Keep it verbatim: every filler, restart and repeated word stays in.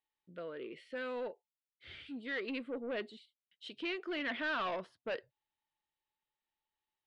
ability. So, your evil witch, she can't clean her house, but